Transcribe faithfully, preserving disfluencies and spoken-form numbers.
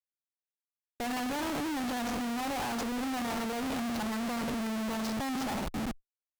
به نظرم این مجسمه‌ها رو از روی مراحل‌های امتحان در بیرون داشتن ساختیم.